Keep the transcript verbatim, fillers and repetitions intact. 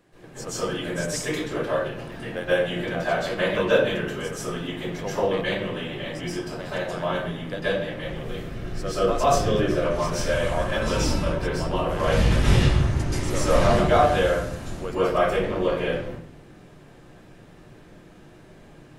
so, so that you can then stick it to a target. And then you can attach a manual detonator to it so that you can control it manually and use it to plant a mine that you can detonate manually. So, so the possibilities that I want to say are endless, but there's a lot of variety. So how we got there was by taking a look at